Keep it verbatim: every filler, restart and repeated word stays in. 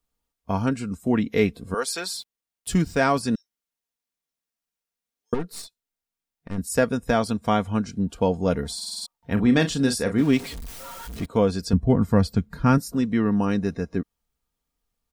one hundred forty-eight verses, two thousand words, and seven thousand five hundred twelve letters. And we mention this every week because it's important for us to constantly be reminded that the